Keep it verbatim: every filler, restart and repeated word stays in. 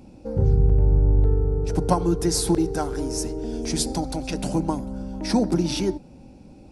Je ne peux pas me désolidariser. Juste en tant qu'être humain, je suis obligé